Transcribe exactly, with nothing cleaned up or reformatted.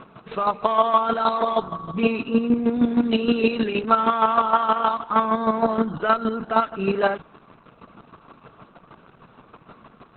فقال رب إني لما أنزلت إلي